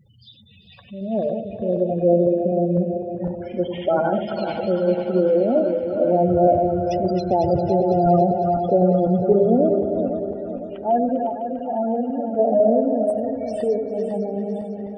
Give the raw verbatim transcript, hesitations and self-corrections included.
Okay, we're going to go in the spot over here, the one that we decided to now go into. I'm going to see if there's any